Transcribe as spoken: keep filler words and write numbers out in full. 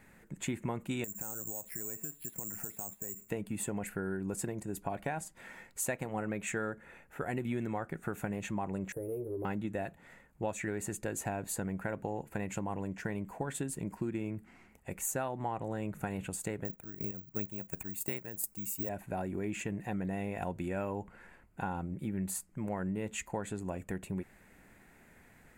the Chief Monkey and founder of Wall Street Oasis. Just wanted to first off say thank you so much for listening to this podcast. Second, wanted to make sure for any of you in the market for financial modeling training, to remind you that Wall Street Oasis does have some incredible financial modeling training courses, including Excel modeling, financial statement, through you know, linking up the three statements, D C F, valuation, M and A, L B O, um, even more niche courses like thirteen week